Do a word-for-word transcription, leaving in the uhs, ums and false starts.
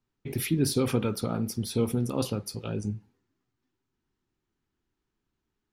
Viele Surfer dazu an, zum Surfen ins Ausland zu reisen.